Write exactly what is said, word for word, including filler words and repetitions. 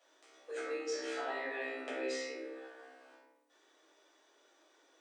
With wings of fire I embrace you.